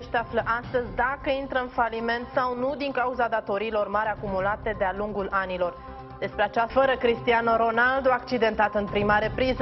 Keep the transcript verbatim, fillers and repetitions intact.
Se află astăzi dacă intră în faliment sau nu din cauza datoriilor mari acumulate de-a lungul anilor. Despre aceasta, fără Cristiano Ronaldo, accidentat în prima repriză.